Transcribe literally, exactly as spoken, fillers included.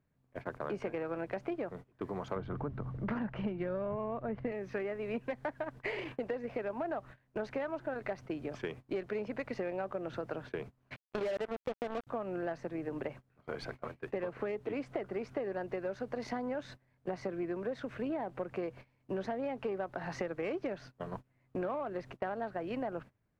Exactamente. Y se quedó con el castillo. ¿Y tú cómo sabes el cuento? Porque yo soy adivina. Entonces dijeron, bueno, nos quedamos con el castillo. Sí. Y el príncipe que se venga con nosotros. Sí. Y ya veremos qué hacemos con la servidumbre. Exactamente. Pero fue triste, triste. Durante dos o tres años la servidumbre sufría porque no sabían qué iba a ser de ellos. No, no. No, les quitaban las gallinas, los